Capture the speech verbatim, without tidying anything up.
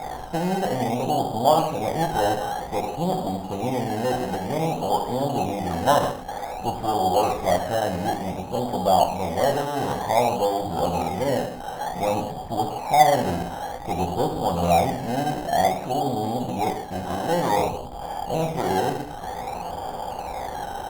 Food and little molecular interest that can't be created in the beginning or ending in the night. Before we work that time, you need to think about the negatives and positives of the event. When what's happening to get this one right, you actually need to get to the middle. Answer is